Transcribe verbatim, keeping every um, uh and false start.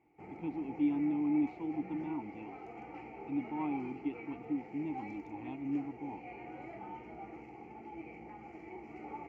because it would be unknowingly sold with the mounds out, and the buyer would get what he was never meant to have and never bought.